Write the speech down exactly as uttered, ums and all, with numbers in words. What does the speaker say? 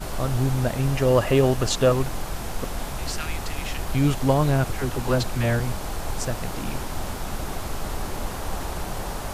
on whom the angel hail bestowed, a salutation used long after the Blessed Mary, second Eve.